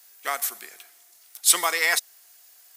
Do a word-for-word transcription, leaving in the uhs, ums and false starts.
God forbid. Somebody asked